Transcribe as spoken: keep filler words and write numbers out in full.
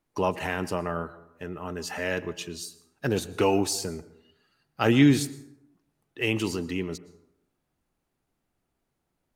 gloved hands on her and on his head, which is, and there's ghosts, and I used angels and demons.